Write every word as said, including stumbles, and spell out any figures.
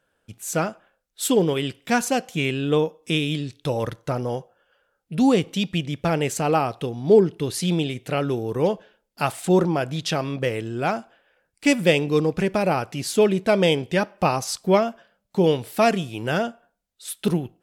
pizza sono il casatiello e il tortano, due tipi di pane salato molto simili tra loro, a forma di ciambella, che vengono preparati solitamente a Pasqua con farina, strutto